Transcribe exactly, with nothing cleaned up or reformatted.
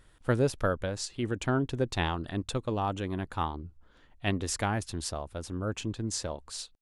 For this purpose he returned to the town and took a lodging in a khan, and disguised himself as a merchant in silks.